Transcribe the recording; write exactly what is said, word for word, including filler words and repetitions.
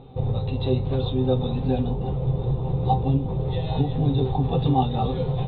बाकीच्या इतर सुविधा बघितल्यानंतर आपण खूप म्हणजे खूपच मागे आहोत.